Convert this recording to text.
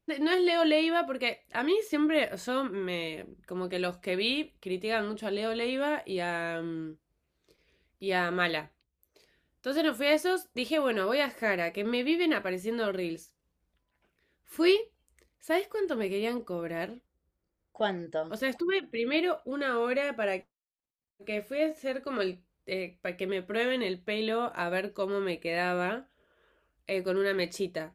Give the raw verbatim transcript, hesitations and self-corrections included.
No es Leo Leiva porque a mí siempre, yo me, como que los que vi critican mucho a Leo Leiva y a, y a Mala. Entonces no fui a esos, dije, bueno, voy a Jara, que me viven apareciendo reels. Fui, ¿sabes cuánto me querían cobrar? ¿Cuánto? O sea, estuve primero una hora para que fui a hacer como el, eh, para que me prueben el pelo a ver cómo me quedaba eh, con una mechita.